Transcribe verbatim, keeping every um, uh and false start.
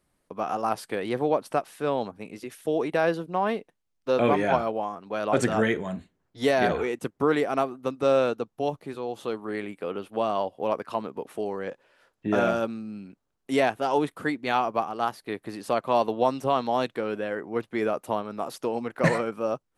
about Alaska. You ever watched that film? I think is it forty Days of Night? The Oh yeah. vampire one where like That's a that. great one. Yeah, Yeah. it's a brilliant, and I, the the the book is also really good as well, or like the comic book for it. Yeah. Um, yeah, that always creeped me out about Alaska because it's like, oh, the one time I'd go there, it would be that time, and that storm would go over.